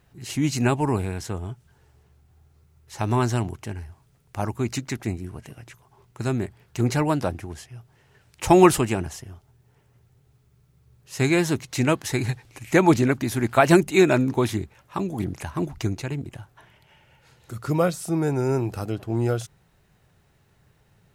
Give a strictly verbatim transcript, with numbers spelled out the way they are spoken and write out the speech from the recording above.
시위 진압으로 해서 사망한 사람 없잖아요. 바로 그게 직접적인 이유가 돼가지고. 그다음에 경찰관도 안 죽었어요. 총을 쏘지 않았어요. 세계에서 진압, 세계 데모 진압 기술이 가장 뛰어난 곳이 한국입니다. 한국 경찰입니다. 그, 그 말씀에는 다들 동의할 수